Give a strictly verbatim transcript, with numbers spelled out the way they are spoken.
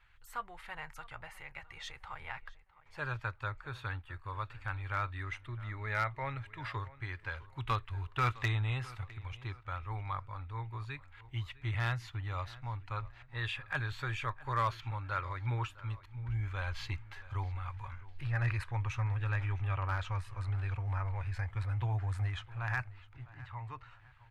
Szabó Ferenc atya beszélgetését hallják. Szeretettel köszöntjük a Vatikáni Rádió stúdiójában Tusor Péter kutató történészt, aki most éppen Rómában dolgozik. Így pihensz, ugye azt mondtad, és először is akkor azt mondd el, hogy most mit művelsz itt Rómában. Igen, egész pontosan, hogy a legjobb nyaralás az, az mindig Rómában van, hiszen közben dolgozni is lehet. Így, így hangzott.